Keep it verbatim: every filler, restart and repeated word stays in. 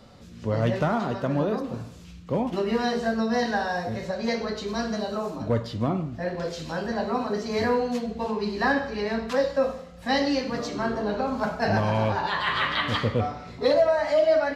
Pues ahí está, ahí está Modesto. ¿Cómo? ¿No vio esa novela que salía el Guachimán de la Loma? ¿Guachimán? El Guachimán de la Loma, es decir, era un como vigilante y le habían puesto Feli el Guachimán de la Loma. No. Él era